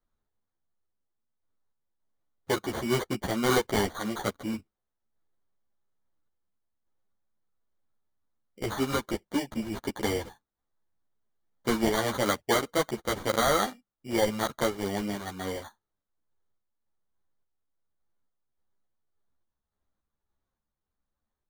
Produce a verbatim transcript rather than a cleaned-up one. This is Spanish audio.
Porque sigue escuchando lo que dejamos aquí. Eso es lo que tú quisiste creer. Pues llegamos a la puerta que está cerrada y hay marcas de uña en la madera.